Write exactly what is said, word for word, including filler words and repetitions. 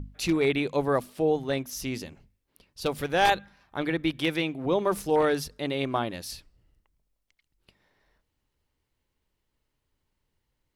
two eighty over a full-length season. So for that, I'm going to be giving Wilmer Flores an A minus.